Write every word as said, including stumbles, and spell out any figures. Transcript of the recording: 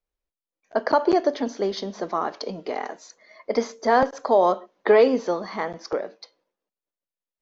A copy of the translation survived in Gers; it is thus called Grayzel Handschrift.